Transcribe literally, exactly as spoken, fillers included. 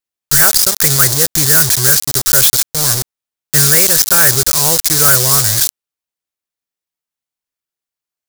Perhaps something might yet be done to rescue the precious form, and lay it aside with all to thy waters.